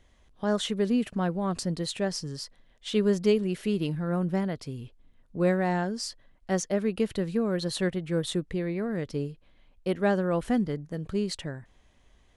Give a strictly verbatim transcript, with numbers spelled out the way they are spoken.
While she relieved my wants and distresses, she was daily feeding her own vanity, whereas, as every gift of yours asserted your superiority, it rather offended than pleased her.